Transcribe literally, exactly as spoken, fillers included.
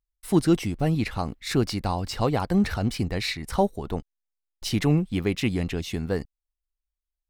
负责举办一场涉及到乔雅登产品的实操活动，其中一位志愿者询问：